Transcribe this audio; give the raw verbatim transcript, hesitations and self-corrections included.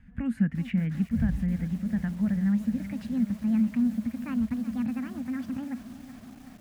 Вопросу отвечает депутат Совета депутатов города Новосибирска, член постоянной комиссии по социальной политике и образованию и по научному производству.